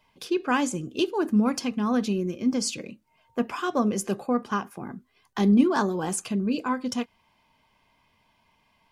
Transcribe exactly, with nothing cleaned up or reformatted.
keep rising even with more technology in the industry. The problem is the core platform. A new L O S can re-architect